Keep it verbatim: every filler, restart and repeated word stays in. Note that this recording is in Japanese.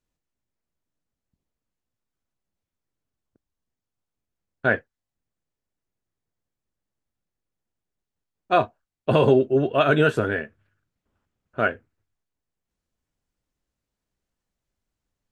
はい。あ、あ、お、お、あありましたね。はい。